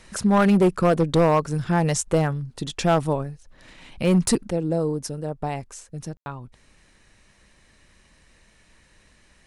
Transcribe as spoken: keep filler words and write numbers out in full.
Next morning they caught their dogs and harnessed them to the travois, and took their loads on their backs and set out.